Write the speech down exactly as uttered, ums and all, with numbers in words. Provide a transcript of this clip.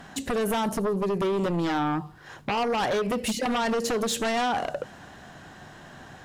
Hiç presentable biri değilim ya. Vallahi evde pijamayla çalışmaya